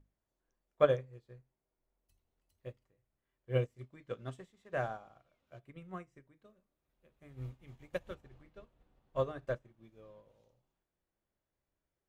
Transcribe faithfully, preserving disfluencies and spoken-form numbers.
¿Cuál es ese? Este. Pero el circuito, no sé si será... Aquí mismo hay circuito. ¿Implica esto el circuito? ¿O dónde está el circuito?